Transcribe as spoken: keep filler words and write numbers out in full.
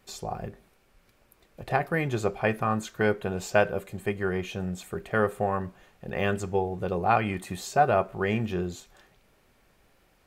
slide. Attack range is a Python script and a set of configurations for Terraform and Ansible that allow you to set up ranges